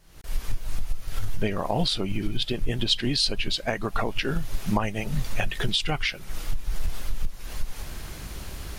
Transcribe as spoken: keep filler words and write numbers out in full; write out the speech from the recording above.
They are also used in industries such as agriculture, mining, and construction.